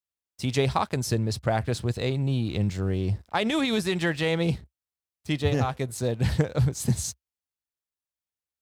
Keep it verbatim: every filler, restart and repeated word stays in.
T J Hawkinson missed practice with a knee injury. I knew he was injured, Jamie. T J Hawkinson was this